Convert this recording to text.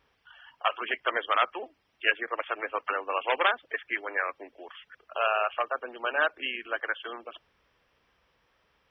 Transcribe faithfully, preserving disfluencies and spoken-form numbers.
El projecte més barat, que hagi rebaixat més el preu de les obres, és qui guanya el concurs. Ha saltat enllumenat i la creació d'un